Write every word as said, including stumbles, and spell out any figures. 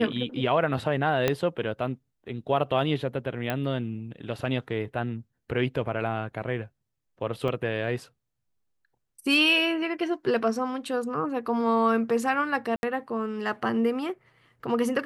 y, y ahora no sabe nada de eso, pero están en cuarto año y ya está terminando en los años que están previstos para la carrera. Por suerte a eso. Sí, yo creo que eso le pasó a muchos, ¿no? O sea, como empezaron la carrera con la pandemia, como que siento